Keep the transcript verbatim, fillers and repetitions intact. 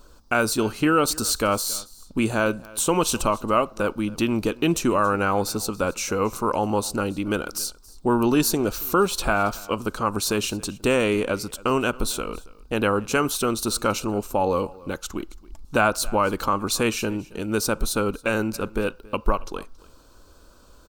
As you'll hear us discuss, we had so much to talk about that we didn't get into our analysis of that show for almost ninety minutes. We're releasing the first half of the conversation today as its own episode, and our Gemstones discussion will follow next week. That's why the conversation in this episode ends a bit abruptly.